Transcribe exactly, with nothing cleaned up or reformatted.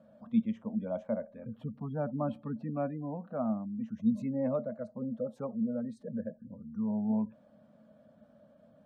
Ty těžko uděláš charakter. Co pořád máš proti mladým holkám? Když už nic jiného, tak aspoň to, co udělali z tebe. No dovol.